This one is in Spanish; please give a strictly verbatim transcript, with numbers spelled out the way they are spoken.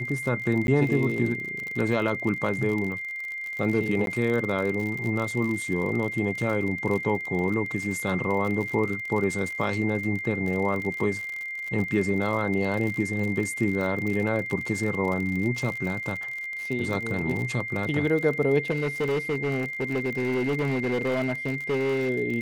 que estar pendiente porque, Sí, o sea, la culpa es de uno. Cuando tiene sí, que de verdad haber un- una solución, no tiene que haber un protocolo, que si están robando por, por esas páginas de internet o algo, pues empiecen a banear, empiecen a investigar, miren a ver por qué se roban mucha plata, se sí, po, sacan y, mucha y yo plata. creo que aprovechan de hacer eso como por lo que te digo yo, como que le roban a gente y